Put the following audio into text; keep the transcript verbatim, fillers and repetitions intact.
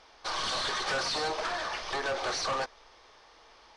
Identificación de la persona